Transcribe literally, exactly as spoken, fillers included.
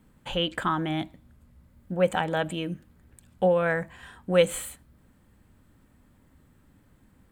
hate comment with I love you, or with